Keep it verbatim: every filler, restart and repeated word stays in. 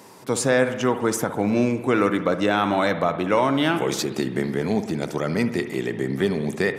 Sergio, questa comunque, lo ribadiamo, è Babilonia. Voi siete i benvenuti naturalmente e le benvenute